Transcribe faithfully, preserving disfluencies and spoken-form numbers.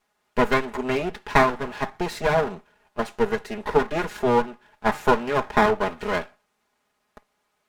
Byddai'n gwneud pawb yn hapus iawn os byddet ti'n codi'r ffôn a ffonio pawb adre.